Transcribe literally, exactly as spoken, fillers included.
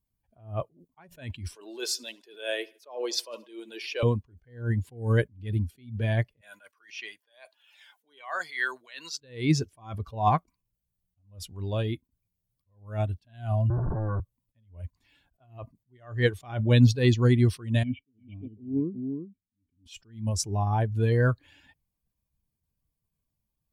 Uh, I thank you for listening today. It's always fun doing this show and preparing for it and getting feedback, and I appreciate that. We are here Wednesdays at five o'clock, unless we're late or we're out of town. Anyway, uh, we are here at five Wednesdays, Radio Free Nashville. You can stream us live there.